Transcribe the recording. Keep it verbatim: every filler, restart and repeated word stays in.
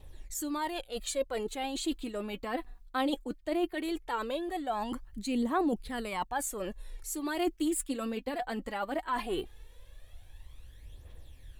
सुमारे एकशे पंच्याऐंशी किलोमीटर आणि उत्तरेकडील तामेंगलाँग जिल्हा मुख्यालयापासून सुमारे तीस किलोमीटर अंतरावर आहे.